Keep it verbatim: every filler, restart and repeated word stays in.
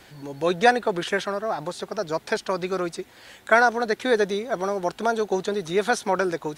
वैज्ञानिक विश्लेषण आवश्यकता यथेष्ट अधिक रही कारण आप देखिए जदि आप बर्तमान जो कहते जीएफएस मॉडल देखा